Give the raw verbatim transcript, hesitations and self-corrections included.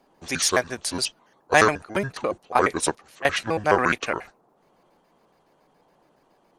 these sentences, I am going to apply as a professional narrator.